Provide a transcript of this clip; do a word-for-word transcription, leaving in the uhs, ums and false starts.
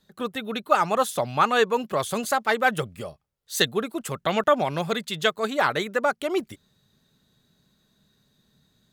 କୃତିଗୁଡ଼ିକୁ ଆମର ସମ୍ମାନ ଏବଂ ପ୍ରଶଂସା ପାଇବା ଯୋଗ୍ୟ, ସେଗୁଡ଼ିକୁ ଛୋଟମୋଟ ମନୋହରୀ ଚିଜ କହି ଆଡ଼େଇ ଦେବା କେମିତି?